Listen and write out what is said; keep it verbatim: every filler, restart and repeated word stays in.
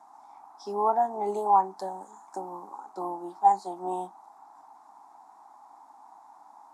He wouldn't really want to, to, to be friends with me.